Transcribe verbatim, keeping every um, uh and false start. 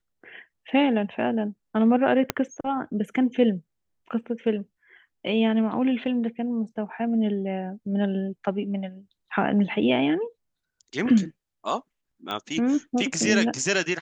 فعلا فعلا، انا مرة قريت قصة بس كان فيلم، قصة فيلم. يعني معقول الفيلم ده كان مستوحى من ال من الطبيب من الح- من الحقيقة يعني. يمكن. اه، ما في مم، في جزيره، ممكن لا. الجزيره دي